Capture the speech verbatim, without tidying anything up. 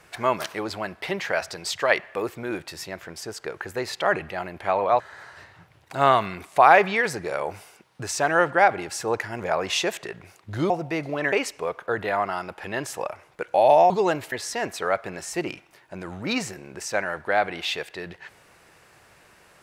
moment. It was when Pinterest and Stripe both moved to San Francisco, because they started down in Palo Alto. Um, five years ago, the center of gravity of Silicon Valley shifted. Google, the big winner, Facebook are down on the peninsula, but all Google and since are up in the city. And the reason the center of gravity shifted